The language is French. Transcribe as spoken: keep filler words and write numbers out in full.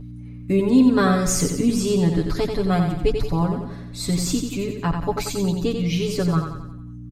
Une immense usine de traitement du pétrole se situe à proximité du gisement.